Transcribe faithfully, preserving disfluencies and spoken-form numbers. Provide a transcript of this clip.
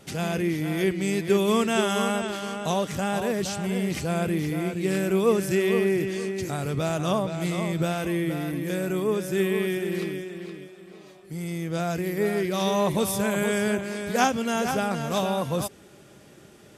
خری میدونم آخرش میخری یه روزی کربلا میبری یه روزی میبری یا حسین یا ابن زهرا حسین